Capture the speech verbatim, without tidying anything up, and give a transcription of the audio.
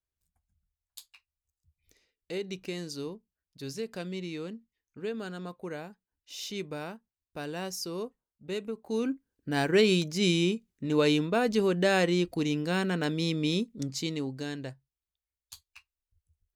Eddie Kenzo, Jose Chameleone, Rema Namakula, Shiba, Pallaso, Bebe Cool na Ray G ni waimbaji hodari kulingana na mimi nchini Uganda.